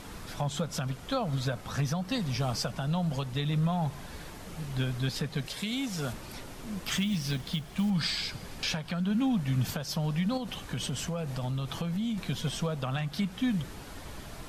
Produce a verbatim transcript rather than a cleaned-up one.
François de Saint-Victor vous a présenté déjà un certain nombre d'éléments de, de cette crise, crise qui touche chacun de nous d'une façon ou d'une autre, que ce soit dans notre vie, que ce soit dans l'inquiétude